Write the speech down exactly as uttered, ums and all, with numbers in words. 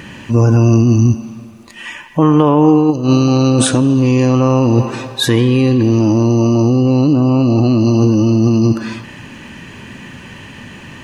اللهم صل على سيدنا